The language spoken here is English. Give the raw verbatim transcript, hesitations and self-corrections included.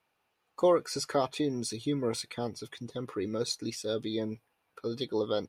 Corux's cartoons are humorous accounts of contemporary, mostly Serbian, political events.